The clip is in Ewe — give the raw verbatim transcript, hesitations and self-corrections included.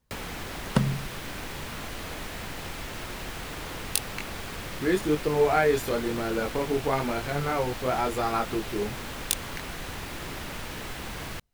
Kristotɔwo ayi sɔlime le ƒuƒoƒea me hena woƒe azãla toto.